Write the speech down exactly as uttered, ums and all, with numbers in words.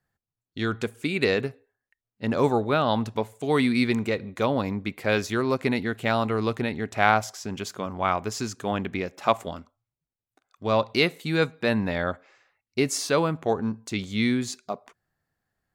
You're defeated and overwhelmed before you even get going because you're looking at your calendar, looking at your tasks, and just going, wow, this is going to be a tough one. Well, if you have been there, it's so important to use a